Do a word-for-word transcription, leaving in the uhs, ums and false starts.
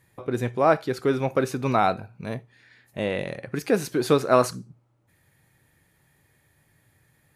por exemplo, ah, que as coisas vão aparecer do nada, né? É por isso que essas pessoas, elas